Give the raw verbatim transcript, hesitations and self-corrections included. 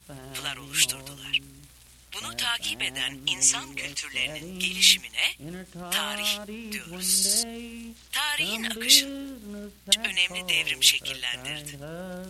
yapılar oluşturdular. Bunu takip eden insan kültürlerinin gelişimine tarih diyoruz. Tarihin akışı önemli devrim şekillendirdi.